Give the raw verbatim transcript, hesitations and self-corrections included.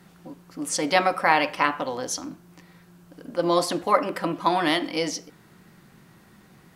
let's say, democratic capitalism, the most important component is